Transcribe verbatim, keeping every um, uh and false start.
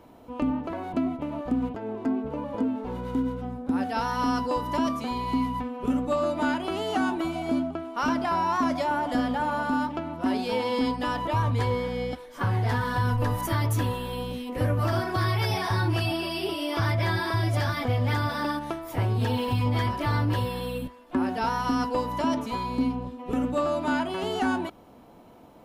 Ada goftati durbo Mariami ada jalala fayena dame ada goftati durbo Mariami ada jalala fayena dame ada goftati durbo Mariami